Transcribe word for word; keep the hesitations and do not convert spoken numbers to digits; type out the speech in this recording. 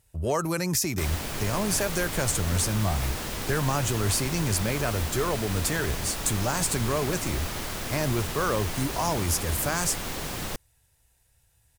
Award-winning seating, they always have their customers in mind. Their modular seating is made out of durable materials to last and grow with you. And with Burrow, you always get fast